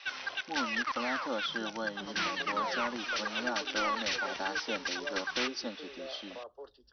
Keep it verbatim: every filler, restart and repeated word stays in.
莫尼弗拉特是位于美国加利福尼亚州内华达县的一个非建制地区。